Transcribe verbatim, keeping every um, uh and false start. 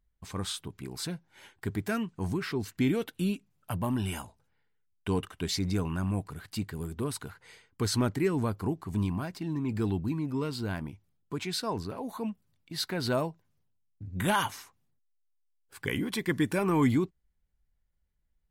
расступился, капитан вышел вперед и обомлел. Тот, кто сидел на мокрых тиковых досках, посмотрел вокруг внимательными голубыми глазами, почесал за ухом и сказал «Гав!». В каюте капитана уют